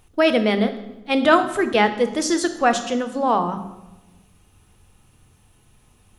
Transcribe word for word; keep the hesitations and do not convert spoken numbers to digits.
Wait a minute, and don't forget that this is a question of law.